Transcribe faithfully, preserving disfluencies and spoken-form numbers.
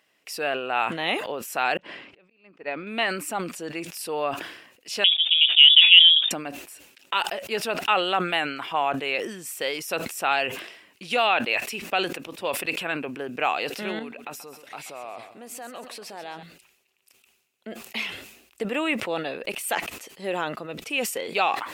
sexuella Nej. och så här. Jag vill inte det, men samtidigt så känns det som ett, jag tror att alla män har det i sig, så att så här, gör det, tippa lite på tå, för det kan ändå bli bra. Jag tror mm. alltså, alltså men sen också så här, det beror ju på nu exakt hur han kommer bete sig. Ja.